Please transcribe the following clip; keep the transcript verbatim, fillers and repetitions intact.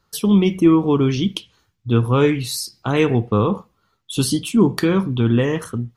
La station météorologique de Reus Aéroport se situe au cœur de l'aire